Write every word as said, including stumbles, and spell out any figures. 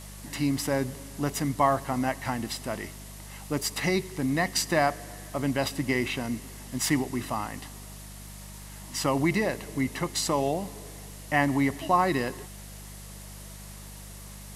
The team said, let's embark on that kind of study. Let's take the next step of investigation and see what we find. So we did. We took Soul and we applied it